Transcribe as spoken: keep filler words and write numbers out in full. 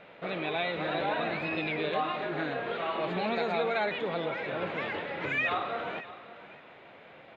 মেলায় মনে হচ্ছে আরেকটু ভালো লাগছে।